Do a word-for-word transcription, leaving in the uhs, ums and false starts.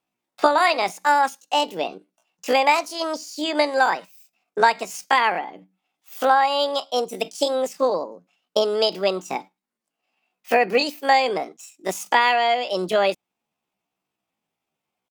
Paulinus asked Edwin to imagine human life like a sparrow flying into the king's hall in midwinter. For a brief moment, the sparrow enjoys